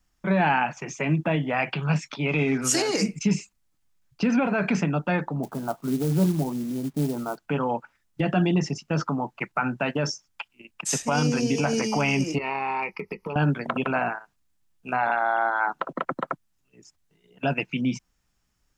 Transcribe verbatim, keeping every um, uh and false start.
A sesenta ya, ¿qué más quieres? O sea, sí. Sí, sí, es, sí es verdad que se nota como que en la fluidez del movimiento y demás, pero ya también necesitas como que pantallas que, que te sí. puedan rendir la frecuencia, que te puedan rendir la la, este, la definición